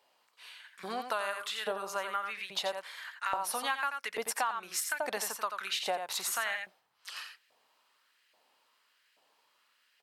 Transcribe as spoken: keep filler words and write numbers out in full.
Hmm, to je určitě zajímavý výčet. A jsou nějaká typická místa, kde se to klíště přisaje?